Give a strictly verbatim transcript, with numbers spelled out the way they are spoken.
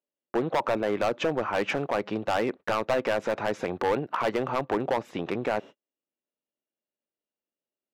本國嘅利率將會喺春季見底，較低嘅借貸成本係影響本國前景嘅。